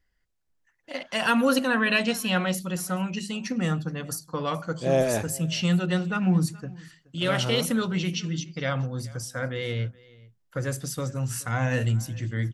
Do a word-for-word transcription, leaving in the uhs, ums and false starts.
É, é- a música, na verdade, assim, é uma expressão de sentimento, né? Você coloca aquilo que você está É. sentindo dentro da música. E eu acho que esse é Aham. meu objetivo de criar música, sabe? É fazer as pessoas dançarem, se divertirem.